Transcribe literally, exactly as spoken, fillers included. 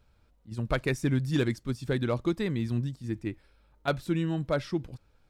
Ils ont pas cassé le deal avec Spotify de leur côté, mais ils ont dit qu'ils étaient absolument pas chauds pour